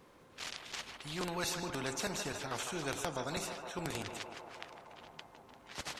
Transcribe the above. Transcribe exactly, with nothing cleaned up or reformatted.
Yiwen n wasmud ula d tamsirt ɣef tudert tabaḍnit tumdint.